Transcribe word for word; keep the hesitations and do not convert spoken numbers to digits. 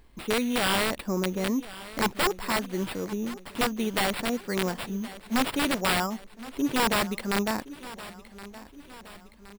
Here ye are at home again, and forth has been Sylvie, to give thee thy ciphering lesson, and has stayed a while, thinking thou'd be coming back.